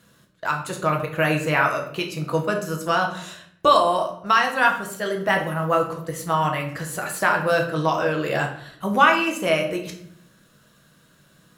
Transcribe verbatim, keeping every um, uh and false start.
I've just gone a bit crazy out of kitchen cupboards as well. But my other half was still in bed when I woke up this morning because I started work a lot earlier. And why is it that you